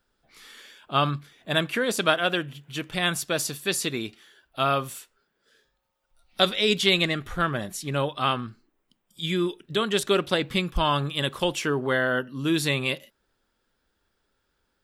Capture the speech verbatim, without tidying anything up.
Um, and I'm curious about other Japan specificity of of aging and impermanence. You know, um, you don't just go to play ping pong in a culture where losing it